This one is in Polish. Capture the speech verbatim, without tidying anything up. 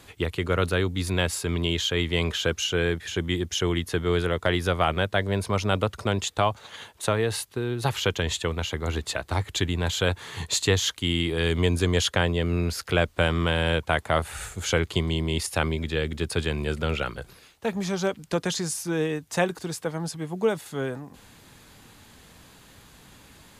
jakiego rodzaju biznesy mniejsze i większe przy, przy, przy ulicy były zlokalizowane. Tak więc można dotknąć to, co jest zawsze częścią naszego życia, tak? Czyli nasze ścieżki między mieszkaniem, sklepem, tak, a wszelkimi miejscami, gdzie, gdzie codziennie zdążamy. Tak, myślę, że to też jest cel, który stawiamy sobie w ogóle w